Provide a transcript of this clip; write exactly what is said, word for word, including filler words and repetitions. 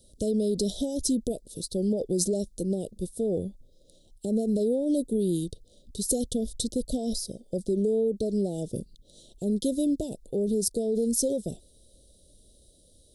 They made a hearty breakfast on what was left the night before, and then they all agreed to set off to the castle of the Lord Dunlavin and give him back all his gold and silver.